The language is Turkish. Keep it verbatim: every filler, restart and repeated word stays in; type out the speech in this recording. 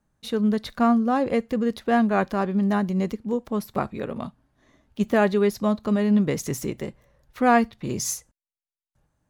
yılında çıkan Live at the British Vanguard albümünden dinledik bu post-pop yorumu. Gitarcı Wes Montgomery'nin bestesiydi. Fright Piece.